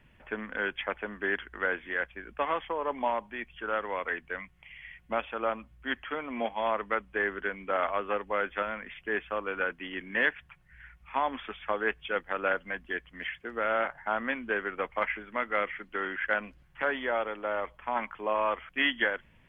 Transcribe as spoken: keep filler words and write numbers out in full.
çətin bir vəziyyət idi. Daha sonra maddi itkilər var idi. Məsələn, bütün müharibə devrində Azərbaycanın istehsal elədiyi neft hamısı Sovet cəbhələrinə getmişdi və həmin devirdə faşizmə qarşı döyüşən təyyarələr, tanklar, digər